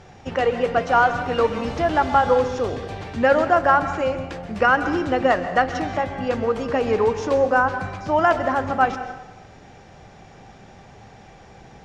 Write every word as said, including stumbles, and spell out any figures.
करेंगे पचास किलोमीटर लंबा रोड शो। नरोदा गांव से गांधी नगर दक्षिण तक पीएम मोदी का ये रोड शो होगा। सोलह विधानसभा